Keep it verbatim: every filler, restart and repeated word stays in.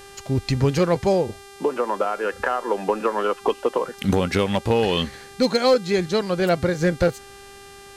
Scutti, buongiorno Paul. Buongiorno Dario e Carlo, un buongiorno agli ascoltatori. Buongiorno Paul. Dunque oggi è il giorno della presentazione